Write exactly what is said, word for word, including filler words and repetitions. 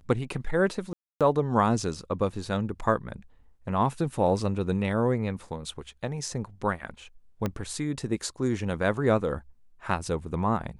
but he comparatively seldom rises above his own department and often falls under the narrowing influence which any single branch, when pursued to the exclusion of every other, has over the mind.